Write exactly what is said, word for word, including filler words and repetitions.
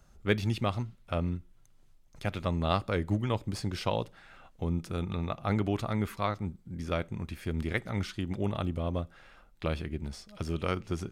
werde ich nicht machen. Ähm, ich hatte danach bei Google noch ein bisschen geschaut und äh, Angebote angefragt und die Seiten und die Firmen direkt angeschrieben, ohne Alibaba. Gleiche Ergebnis. Also da, das